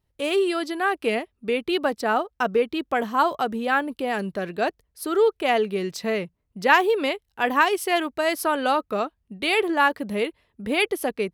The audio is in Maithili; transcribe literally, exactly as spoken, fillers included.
एहि योजनाकेँ बेटी बचाओ आ बेटी पढ़ाओ अभियान के अन्तर्गत शुरू कयल गेल छै जाहिमे अढ़ाई सए रुपआसँ लऽ कऽ डेढ़ लाख धरि भेटि सकैत